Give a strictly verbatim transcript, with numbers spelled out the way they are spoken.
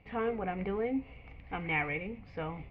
time what I'm doing, I'm narrating, so